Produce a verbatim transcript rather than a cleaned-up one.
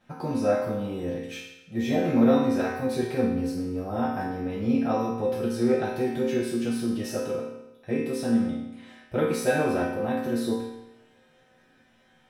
Akom zákone je reč? Žiadny morálny zákon cirkev nezmenila a nemení, ale potvrdzuje, a to je to, čo je súčasťou desatora. Hej, to sa nemení. Prvky starého zákona, ktoré sú